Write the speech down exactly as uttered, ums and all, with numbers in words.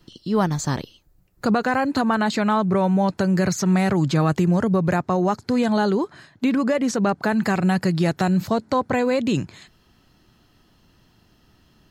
Yuwanasari. Kebakaran Taman Nasional Bromo Tengger Semeru, Jawa Timur beberapa waktu yang lalu diduga disebabkan karena kegiatan foto prewedding